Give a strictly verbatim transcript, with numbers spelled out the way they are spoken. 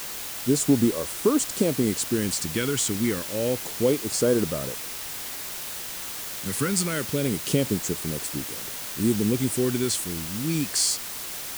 This will be our first camping experience together, so we are all quite excited about it. My friends and I are planning a camping trip for next weekend. We have been looking forward to this for weeks.